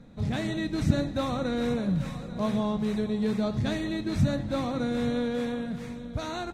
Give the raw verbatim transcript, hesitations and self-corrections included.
خیلی دوست داره آقا، میدونی یه داد خیلی دوست داره.